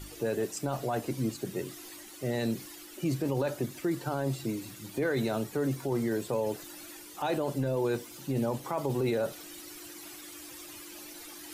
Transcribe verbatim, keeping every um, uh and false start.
that it's not like it used to be. And he's been elected three times. He's very young, thirty-four years old. I don't know if, you know, probably a